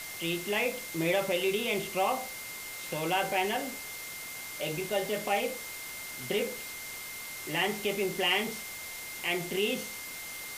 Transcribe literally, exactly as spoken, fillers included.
street light made of L E D and straw, solar panel, agriculture pipe, drip, landscaping plants and trees,